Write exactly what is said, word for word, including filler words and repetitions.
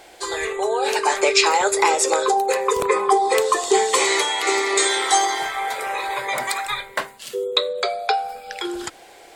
Learn more about their child's asthma.